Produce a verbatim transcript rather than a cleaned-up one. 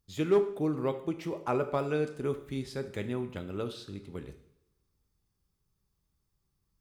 ضِلعُک کُل رۄقبہٕ چھُ اَلہٕ پَلہٕ تٔرہ فیٖصد گَنیو جنگلَو سۭتۍ ؤلِتھ۔